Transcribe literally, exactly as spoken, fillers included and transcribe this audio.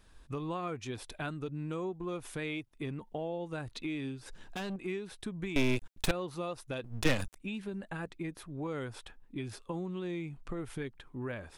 the largest and the nobler faith in all that is and is to be, tells us that death, even at its worst, is only perfect rest.